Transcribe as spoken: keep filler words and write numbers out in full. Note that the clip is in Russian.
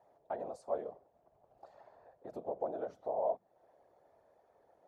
а не на свое. И тут мы поняли, что